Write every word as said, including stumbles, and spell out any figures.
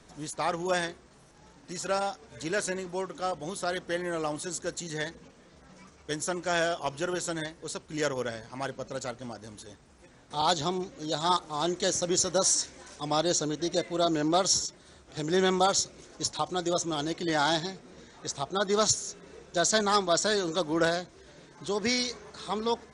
विस्तार हुआ है। तीसरा, जिला सैनिक बोर्ड का बहुत सारे पेन एंड अलाउंसेस का चीज़ है, पेंशन का है, ऑब्जर्वेशन है, वो सब क्लियर हो रहा है हमारे पत्राचार के माध्यम से। आज हम यहाँ आन के सभी सदस्य, हमारे समिति के पूरा मेंबर्स, फैमिली मेंबर्स स्थापना दिवस मनाने के लिए आए हैं। स्थापना दिवस जैसे नाम वैसे ही उनका गुण है। जो भी हम लोग